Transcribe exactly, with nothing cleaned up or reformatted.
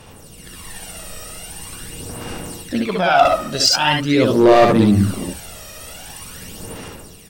Think about this idea of loving.